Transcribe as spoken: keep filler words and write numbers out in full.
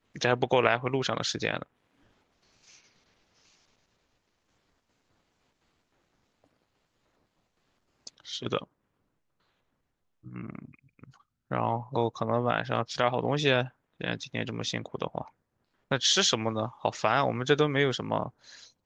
这还不够来回路上的时间呢。是的，嗯，然后可能晚上吃点好东西，既然今天这么辛苦的话，那吃什么呢？好烦啊，我们这都没有什么